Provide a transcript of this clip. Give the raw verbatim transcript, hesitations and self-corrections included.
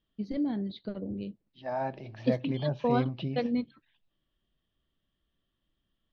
कैसे मैनेज करूंगी? यार एग्जैक्टली exactly ना, इसलिए कॉल सेम चीज। करने का